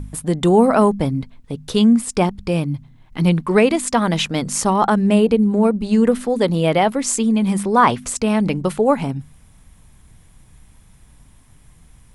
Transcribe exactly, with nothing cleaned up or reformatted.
As the door opened, the king stepped in, and in great astonishment saw a maiden more beautiful than he had ever seen in his life standing before him.